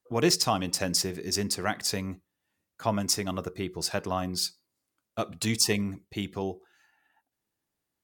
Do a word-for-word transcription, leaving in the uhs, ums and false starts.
what is time intensive is interacting, commenting on other people's headlines, updating people.